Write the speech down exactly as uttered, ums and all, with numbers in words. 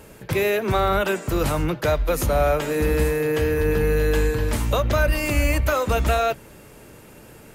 के मार तू हमका पसावे, ओ परी तो बता